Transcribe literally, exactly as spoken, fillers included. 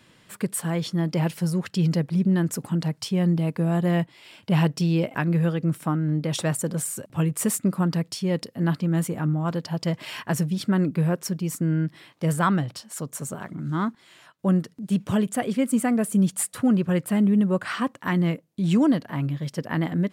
aufgezeichnet. Der hat versucht, die Hinterbliebenen zu kontaktieren, der Görde. Der hat die Angehörigen von der Schwester des Polizisten kontaktiert, nachdem er sie ermordet hatte. Also Wiechmann gehört zu diesen, der sammelt sozusagen, ne? Und die Polizei, ich will jetzt nicht sagen, dass sie nichts tun. Die Polizei in Lüneburg hat eine Unit eingerichtet, eine Ermittler.